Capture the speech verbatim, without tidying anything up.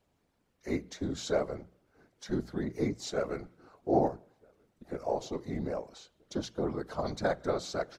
eight two seven, two three eight seven, or you can also email us. Just go to the Contact Us section